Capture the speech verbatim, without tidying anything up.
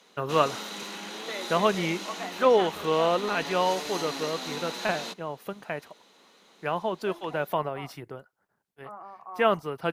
想饿了。对。然后你肉和辣椒或者和别的菜要分开炒，然后最后再放到一起炖。对，这样子它